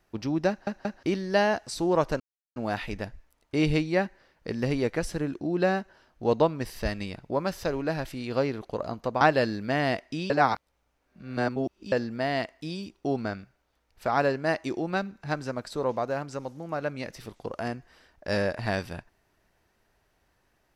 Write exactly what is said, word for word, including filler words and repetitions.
موجودة إلا صورة واحدة، إيه هي؟ اللي هي كسر الأولى وضم الثانية، ومثلوا لها في غير القرآن طبعا على الماء لعمم الماء أمم، فعلى الماء أمم همزة مكسورة وبعدها همزة مضمومة لم يأتي في القرآن آه هذا.